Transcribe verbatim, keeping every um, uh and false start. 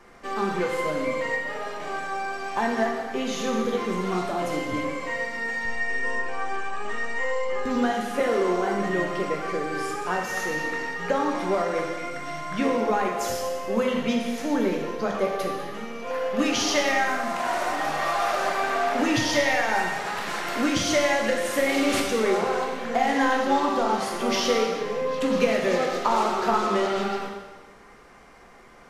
anglophone. Anna, et je voudrais que vous m'entendiez bien. To my fellow Anglo-Québecers, I say, don't worry, your rights will be fully protected. We share, we share, we share the same history, and I want us to shape together our common